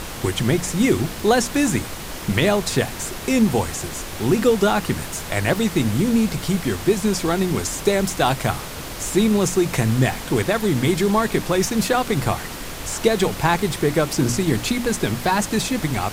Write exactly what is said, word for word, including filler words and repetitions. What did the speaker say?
which makes you less busy. Mail checks, invoices, legal documents, and everything you need to keep your business running with Stamps dot com. Seamlessly connect with every major marketplace and shopping cart. Schedule package pickups and see your cheapest and fastest shipping options